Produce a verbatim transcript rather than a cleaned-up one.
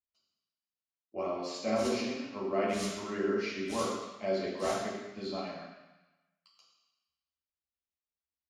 While establishing her writing career, she worked as a graphic designer.